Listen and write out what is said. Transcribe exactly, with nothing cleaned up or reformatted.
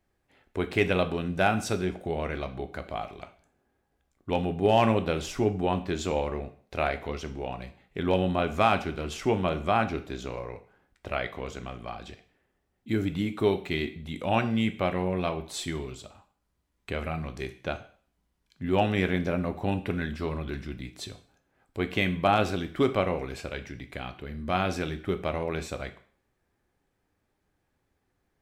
poiché dall'abbondanza del cuore la bocca parla. L'uomo buono dal suo buon tesoro trae cose buone, e l'uomo malvagio dal suo malvagio tesoro trae cose malvagie. Io vi dico che di ogni parola oziosa che avranno detta, gli uomini renderanno conto nel giorno del giudizio, poiché in base alle tue parole sarai giudicato, e in base alle tue parole sarai